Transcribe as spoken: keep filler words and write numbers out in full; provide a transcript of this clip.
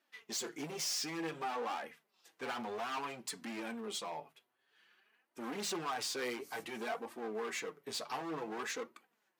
Is there any sin in my life that I'm allowing to be unresolved? The reason why I say I do that before worship is I want to worship